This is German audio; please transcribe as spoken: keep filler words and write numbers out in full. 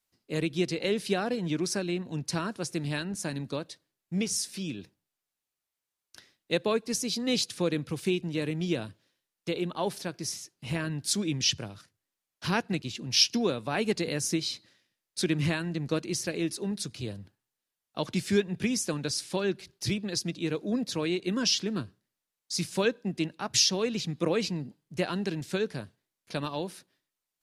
Er regierte elf Jahre in Jerusalem und tat, was dem Herrn, seinem Gott, missfiel. Er beugte sich nicht vor dem Propheten Jeremia, der im Auftrag des Herrn zu ihm sprach. Hartnäckig und stur weigerte er sich, zu dem Herrn, dem Gott Israels, umzukehren. Auch die führenden Priester und das Volk trieben es mit ihrer Untreue immer schlimmer. Sie folgten den abscheulichen Bräuchen der anderen Völker. Klammer auf,